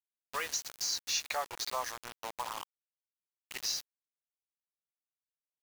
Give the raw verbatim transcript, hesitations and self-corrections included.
For instance, Chicago is larger than Omaha. Yes.